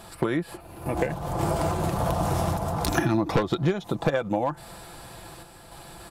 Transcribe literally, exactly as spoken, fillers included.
squeeze. Okay. And I'm going to close it just a tad more.